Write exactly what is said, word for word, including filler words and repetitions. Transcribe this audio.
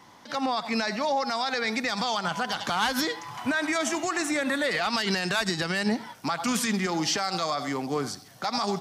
kama wakina Joho na wale wengine ambao wanataka kazi, na ndio shughuli ziendelee. Ama inaendaje jameni? Matusi ndio ushanga wa viongozi. Kama